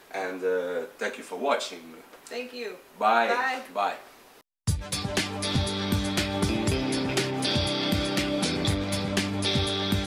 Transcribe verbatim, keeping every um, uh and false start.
And uh, thank you for watching. Thank you. Bye. Bye. Bye.